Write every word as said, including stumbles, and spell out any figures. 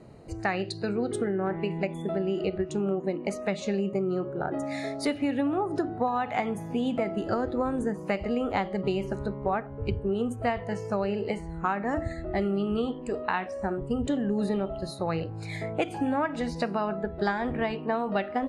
tight, the roots will not be flexibly able to move in, especially the new plants. So if you remove the pot and see that the earthworms are settling at the base of the pot, it means that the soil is harder and we need to add something to loosen up the soil. It's not just about the plant right now, but